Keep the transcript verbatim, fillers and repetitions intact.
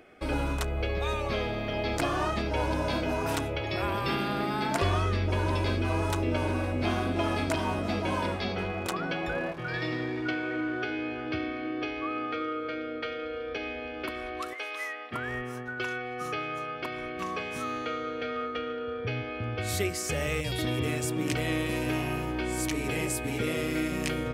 She say I'm speeding, speeding, speeding, speeding.